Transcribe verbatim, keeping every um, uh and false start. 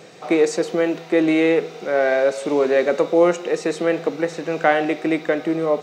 कि असेसमेंट के लिए शुरू हो जाएगा। तो post assessment complete kindly click continue